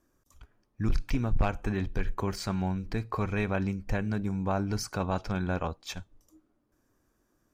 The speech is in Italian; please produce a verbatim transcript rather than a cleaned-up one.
L'ultima parte del percorso a monte correva all'interno di un vallo scavato nella roccia.